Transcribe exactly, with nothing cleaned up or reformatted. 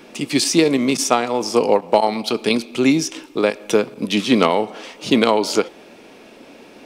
If you see any missiles or bombs or things, please let uh, Gigi know. He knows.